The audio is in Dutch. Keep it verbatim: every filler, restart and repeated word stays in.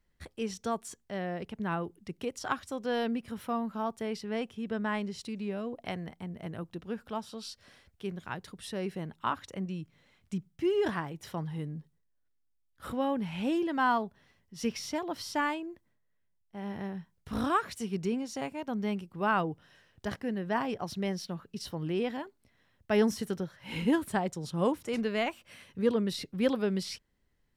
is dat uh, ik heb nou de kids achter de microfoon gehad deze week hier bij mij in de studio. En, en, en ook de brugklassers, kinderen uit groep zeven en acht. En die, die puurheid van hun. Gewoon helemaal zichzelf zijn. Uh, prachtige dingen zeggen. Dan denk ik, wauw, daar kunnen wij als mens nog iets van leren. Bij ons zit er heel tijd ons hoofd in de weg. Willen, mis, willen we misschien